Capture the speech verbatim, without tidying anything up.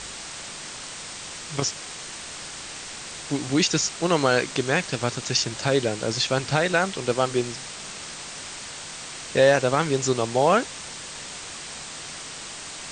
Was, wo, wo ich das unnormal gemerkt habe, war tatsächlich in Thailand. Also ich war in Thailand und da waren wir in, ja, ja, da waren wir in so einer Mall